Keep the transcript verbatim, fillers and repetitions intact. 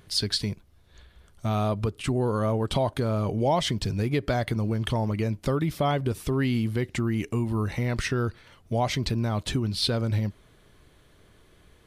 sixteen. Uh, but you're, uh, we're talking uh, Washington. They get back in the win column again, thirty-five to three victory over Hampshire. Washington now two and seven. Ham-